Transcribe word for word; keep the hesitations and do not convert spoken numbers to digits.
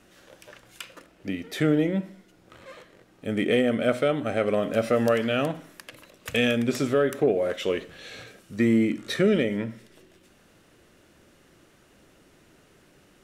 The tuning and the A M F M, I have it on F M right now, and this is very cool actually. The tuning